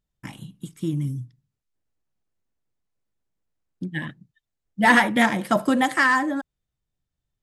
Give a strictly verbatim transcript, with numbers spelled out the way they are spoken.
ไหนอีกทีหนึ่งได้ได้ได้ขอบคุณนะคะ